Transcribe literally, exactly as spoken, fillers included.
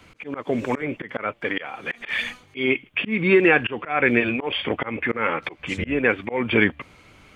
che è una componente caratteriale, e chi viene a giocare nel nostro campionato, chi viene a svolgere il